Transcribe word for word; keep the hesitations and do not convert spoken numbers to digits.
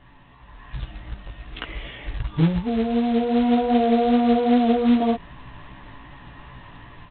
Om